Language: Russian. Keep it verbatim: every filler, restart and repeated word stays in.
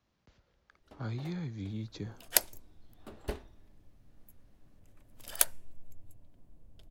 а я витя